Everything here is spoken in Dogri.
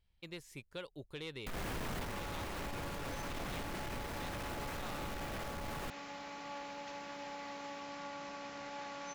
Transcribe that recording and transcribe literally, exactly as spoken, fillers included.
दे सिक्कड़ उक्कड़े दे